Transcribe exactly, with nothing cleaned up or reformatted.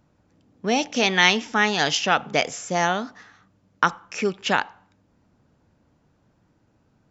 where can I find a shop that sell Accucheck